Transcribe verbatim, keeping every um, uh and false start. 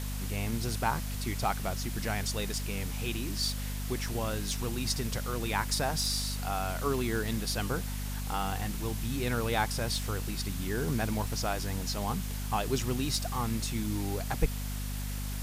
Games is back to talk about Supergiant's latest game, Hades, which was released into early access uh, earlier in December, uh, and will be in early access for at least a year, metamorphosizing and so on. Uh, it was released onto Epic